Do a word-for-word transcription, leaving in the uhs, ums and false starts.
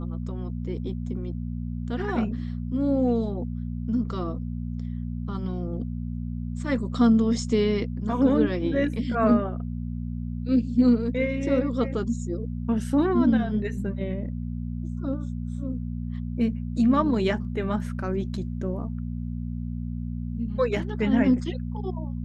かなと思って行ってみたら、はい。もう、なんか、あの、最後感動してあ、泣くぐらい、本当ですか。うんうん、超良かっえたですよ。ー、あ、そううなんですん。ね。そうそう。え、今もやってますか、ウィキッドは。もうやっうん、なんかでもてないです。結構